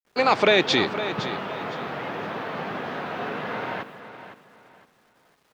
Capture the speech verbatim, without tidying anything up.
E na frente.